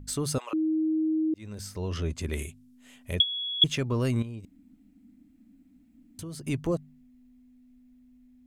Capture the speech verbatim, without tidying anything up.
Иисусом один из служителей. Эта встреча была не Иисус и под